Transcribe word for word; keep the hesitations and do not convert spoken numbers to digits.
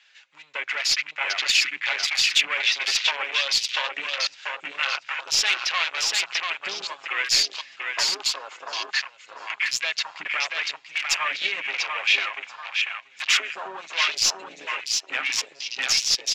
window dressing, that's just sugarcoating the situation that is far worse, far deeper than that. At the same time, I also think the billmongers are also off the mark, because they're talking about the entire year being a washout. The truth always lies in the opposite.